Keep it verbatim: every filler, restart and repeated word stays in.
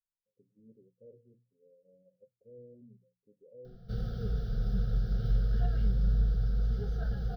تدوير وتارجت وارقام وكي بي اي.